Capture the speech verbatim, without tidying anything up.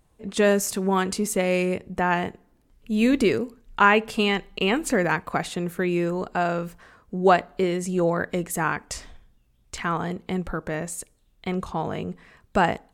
just want to say that you do. I can't answer that question for you of what is your exact talent and purpose and calling, but